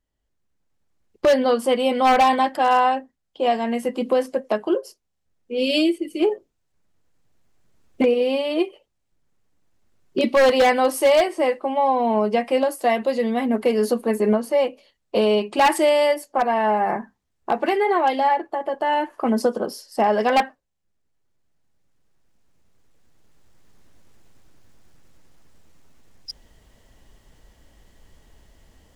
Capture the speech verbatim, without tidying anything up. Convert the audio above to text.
Pues no sería, no habrán acá que hagan ese tipo de espectáculos. Sí, sí, sí. Sí. Y podría, no sé, ser como, ya que los traen, pues yo me imagino que ellos ofrecen, no sé, eh, clases para aprendan a bailar, ta, ta, ta, con nosotros. O sea, hagan la...